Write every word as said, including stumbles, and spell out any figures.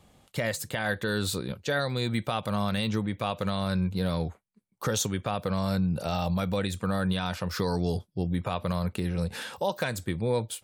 cast of characters. You know, Jeremy will be popping on, Andrew will be popping on, you know, Chris will be popping on. Uh, my buddies Bernard and Yash, I'm sure, will will be popping on occasionally. All kinds of people. Well,